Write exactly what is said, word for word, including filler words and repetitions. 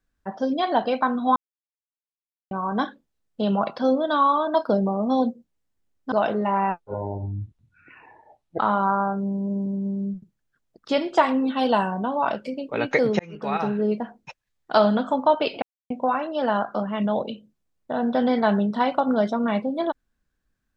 À, thứ nhất là cái văn hóa nhỏ nó thì mọi thứ nó nó cởi mở hơn, gọi là Ờ, ờ, chiến tranh, hay là nó gọi cái cái gọi là cái cạnh từ tranh từ từ quá. gì ta. Ờ nó không có bị cạnh quái như là ở Hà Nội, cho, cho nên là mình thấy con người trong này thứ nhất là